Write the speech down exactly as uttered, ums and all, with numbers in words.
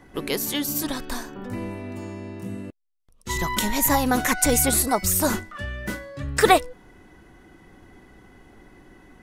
이렇게 쓸쓸하다. 이렇게 회사에만 갇혀있을 순 없어. 그래!